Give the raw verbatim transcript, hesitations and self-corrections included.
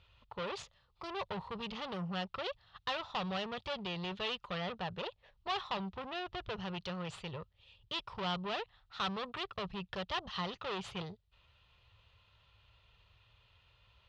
Course কোনো অসুবিধা নোহোৱাকৈ আৰু সময়মতে ডেলিভাৰী কৰাৰ বাবে মই সম্পূৰ্ণৰূপে প্ৰভাৱিত হৈছিলোঁ। ই খোৱা-বোৱাৰ সামগ্ৰিক অভিজ্ঞতা ভাল কৰিছিল।